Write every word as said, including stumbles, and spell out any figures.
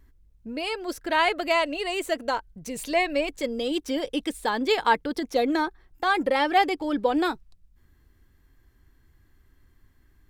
में मुस्कराए बगैर नेईं रेही सकदा जिसलै में चेन्नई च इक सांझे आटो च चढ़नां तां ड्राइवरै दे कोल बौह्न्नां।